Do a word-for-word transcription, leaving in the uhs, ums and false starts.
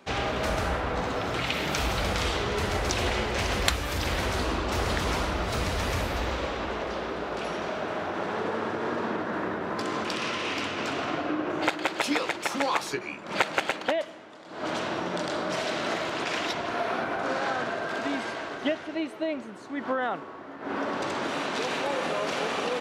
Killtrocity. Hit. These, get to these things and sweep around.